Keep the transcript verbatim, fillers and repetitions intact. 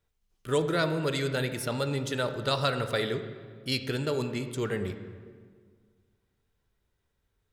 Programme మరియు దానికి సంబంధించిన ఉదాహరణ ఫైలు ఈ క్రింద ఉంది చూడండి.